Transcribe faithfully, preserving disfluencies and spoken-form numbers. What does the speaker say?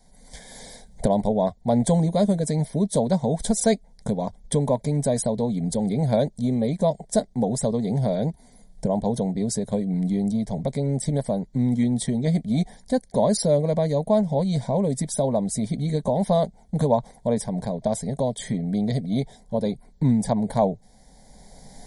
特朗普話民眾了解佢嘅政府做得好出色。佢話中國經濟受到嚴重影響，而美國則冇受到影響。特朗普仲表示佢唔願意同北京簽一份唔完全嘅協議，一改上個禮拜有關可以考慮接受臨時協議嘅講法。咁佢話我哋尋求達成一個全面嘅協議，我哋唔尋求。